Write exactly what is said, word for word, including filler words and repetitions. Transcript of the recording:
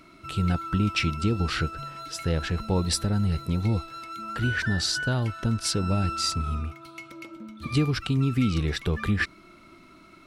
на плечи девушек, стоявших по обе стороны от него, Кришна стал танцевать с ними. Девушки не видели, что Кришна